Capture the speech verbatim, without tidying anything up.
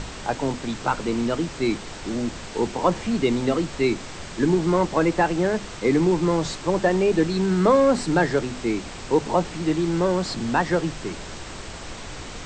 accompli par des minorités ou au profit des minorités. Le mouvement prolétarien est le mouvement spontané de l'immense majorité, au profit de l'immense majorité.